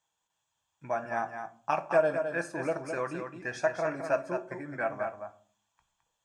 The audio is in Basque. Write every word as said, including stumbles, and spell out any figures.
Baina, artearen ez ulertze hori desakralizatu egin behar da.